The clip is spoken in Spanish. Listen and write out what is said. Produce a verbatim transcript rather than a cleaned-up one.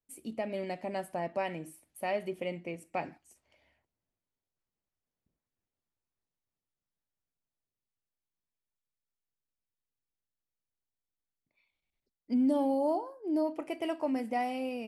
y también una canasta de panes, ¿sabes? Diferentes panes. No, no, porque te lo comes de,